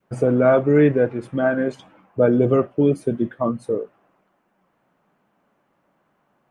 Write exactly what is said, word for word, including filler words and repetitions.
has a library that is managed by Liverpool City Council.